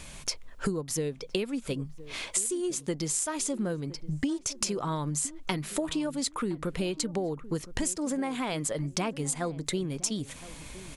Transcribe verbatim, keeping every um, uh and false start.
who observed everything, seized the decisive moment, beat to arms, and forty of his crew prepared to board with pistols in their hands and daggers held between their teeth.